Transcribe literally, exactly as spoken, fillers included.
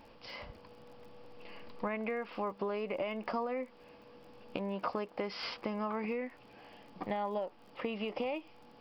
render for blade end color, and you click this thing over here. Now look, preview K.